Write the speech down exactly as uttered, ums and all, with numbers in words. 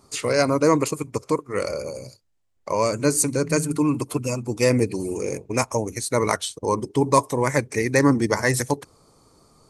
شويه. انا دايما بشوف الدكتور، آه، هو الناس الناس بتقول ان الدكتور ده قلبه جامد و- ولا، او بيحس لا بالعكس، هو الدكتور ده اكتر واحد تلاقيه دايما بيبقى عايز يحط